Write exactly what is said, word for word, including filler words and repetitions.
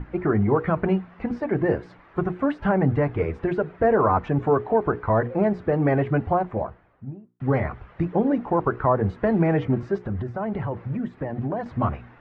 Maker in your company? Consider this. For the first time in decades, there's a better option for a corporate card and spend management platform. Meet Ramp, the only corporate card and spend management system designed to help you spend less money.